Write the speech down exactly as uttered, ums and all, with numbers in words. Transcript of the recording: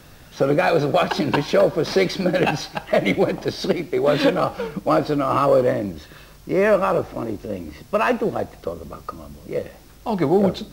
So the guy was watching the show for six minutes and he went to sleep. He wants to know, wants to know how it ends. Yeah, a lot of funny things. But I do like to talk about Columbo, yeah. Okay, well, yeah.